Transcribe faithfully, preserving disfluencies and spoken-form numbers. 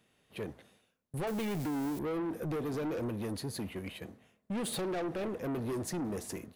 What do you do when there is an emergency situation? You send out an emergency message.